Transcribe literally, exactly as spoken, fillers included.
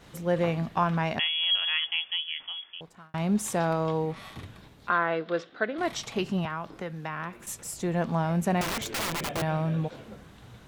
living on my own full time, so I was pretty much taking out the max student loans, and I wish I had known more